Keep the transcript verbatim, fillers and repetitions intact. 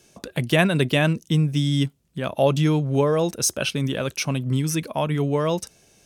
Again and again in the yeah, audio world, especially in the electronic music audio world,